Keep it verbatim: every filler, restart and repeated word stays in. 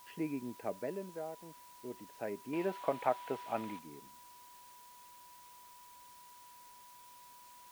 einschlägigen Tabellenwerken wird die Zeit jedes Kontaktes angegeben.